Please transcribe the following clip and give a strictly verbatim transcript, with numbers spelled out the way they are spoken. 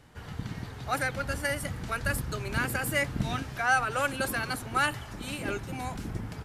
Vamos a ver cuántas, cuántas dominadas hace con cada balón y los se van a sumar y al último